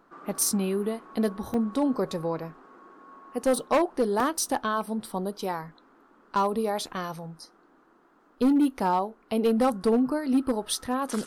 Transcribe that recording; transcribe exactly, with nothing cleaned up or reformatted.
Het sneeuwde en het begon donker te worden. Het was ook de laatste avond van het jaar, oudejaarsavond. In die kou en in dat donker liep er op straat een